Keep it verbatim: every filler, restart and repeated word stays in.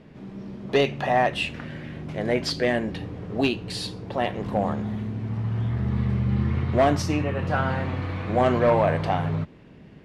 big patch, and they'd spend weeks planting corn. One seed at a time, one row at a time.